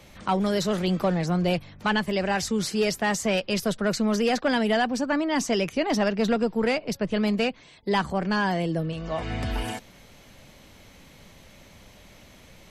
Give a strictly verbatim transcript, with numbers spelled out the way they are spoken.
a uno de esos rincones donde van a celebrar sus fiestas eh, estos próximos días, con la mirada puesta también en las elecciones, a ver qué es lo que ocurre, especialmente la jornada del domingo.